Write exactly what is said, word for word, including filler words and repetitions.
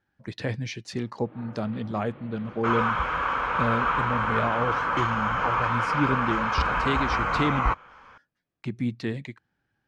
durch technische Zielgruppen dann in leitenden Rollen, äh, immer mehr auch in organisierende und strategische Themengebiete